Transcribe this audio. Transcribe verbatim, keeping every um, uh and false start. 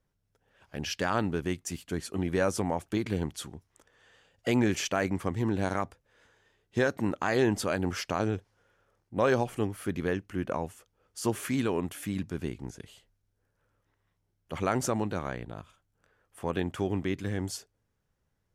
Ein Stern bewegt sich durchs Universum auf Bethlehem zu. Engel steigen vom Himmel herab. Hirten eilen zu einem Stall. Neue Hoffnung für die Welt blüht auf. So viele und viel bewegen sich. Doch langsam und der Reihe nach. Vor den Toren Bethlehems